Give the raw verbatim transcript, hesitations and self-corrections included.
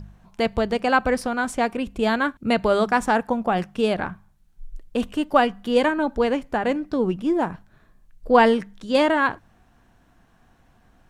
después de que la persona sea cristiana, me puedo casar con cualquiera. Es que cualquiera no puede estar en tu vida. Cualquiera